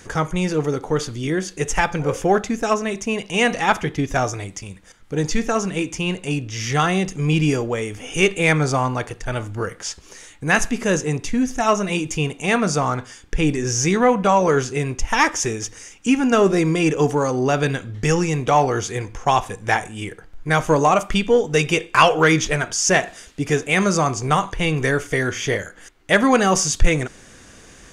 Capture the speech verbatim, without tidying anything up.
companies over the course of years. It's happened before two thousand eighteen and after two thousand eighteen. But in two thousand eighteen, a giant media wave hit Amazon like a ton of bricks. And that's because in two thousand eighteen, Amazon paid zero dollars in taxes, even though they made over eleven billion dollars in profit that year. Now, for a lot of people, they get outraged and upset because Amazon's not paying their fair share. Everyone else is paying an